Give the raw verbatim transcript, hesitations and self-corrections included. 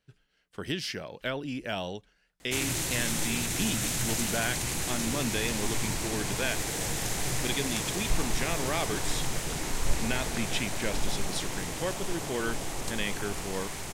for his show, L E L A N D E. We'll be back on Monday, and we're looking forward to that. But again, the tweet from John Roberts, not the Chief Justice of the Supreme Court, but the reporter and anchor for